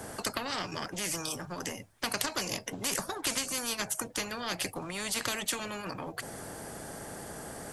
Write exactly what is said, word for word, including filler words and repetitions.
とかは、まあ、ディズニーの方で、なんか多分ね、本家ディズニーが作ってるのは結構ミュージカル調のものが多くて。